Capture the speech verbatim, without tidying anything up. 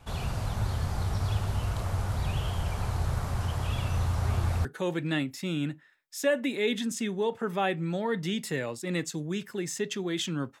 For COVID nineteen, said the agency will provide more details in its weekly situation report.